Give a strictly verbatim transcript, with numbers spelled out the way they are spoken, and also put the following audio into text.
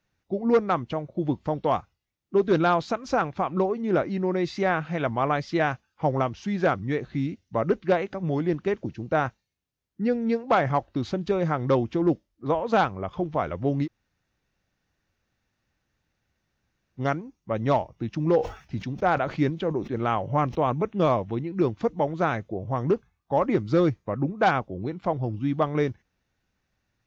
cũng luôn nằm trong khu vực phong tỏa. Đội tuyển Lào sẵn sàng phạm lỗi như là Indonesia hay là Malaysia, hòng làm suy giảm nhuệ khí và đứt gãy các mối liên kết của chúng ta. Nhưng những bài học từ sân chơi hàng đầu châu lục rõ ràng là không phải là vô nghĩa. Ngắn và nhỏ từ trung lộ thì chúng ta đã khiến cho đội tuyển Lào hoàn toàn bất ngờ với những đường phất bóng dài của Hoàng Đức có điểm rơi và đúng đà của Nguyễn Phong Hồng Duy băng lên.